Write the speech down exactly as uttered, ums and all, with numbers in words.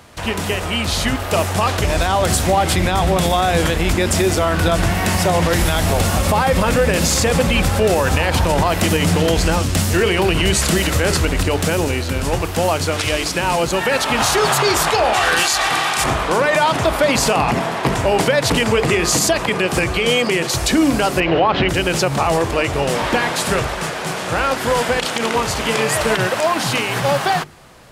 Can he shoot the puck? And Alex watching that one live, and he gets his arms up celebrating that goal. five hundred seventy-four National Hockey League goals now. You really only use three defensemen to kill penalties, and Roman Polak's on the ice now as Ovechkin shoots, he scores! Right off the faceoff. Ovechkin with his second of the game. It's two nothing Washington. It's a power play goal. Backstrom, round for Ovechkin who wants to get his third. Oshie, Ovechkin.